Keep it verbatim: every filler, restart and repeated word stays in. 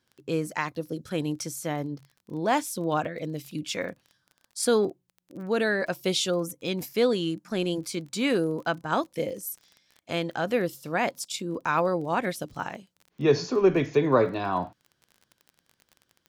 is actively planning to send less water in the future. So what are officials in Philly planning to do about this and other threats to our water supply? Yes, it's a really big thing right now.